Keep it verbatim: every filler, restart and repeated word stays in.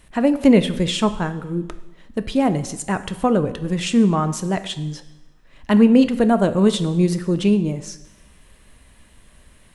Having finished with his Chopin group, the pianist is apt to follow it with his Schumann selections, and we meet with another original musical genius.